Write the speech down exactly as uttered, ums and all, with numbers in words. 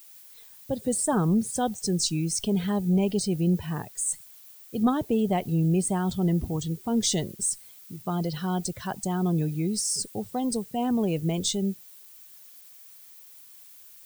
But for some, substance use can have negative impacts. It might be that you miss out on important functions, you find it hard to cut down on your use, or friends or family have mentioned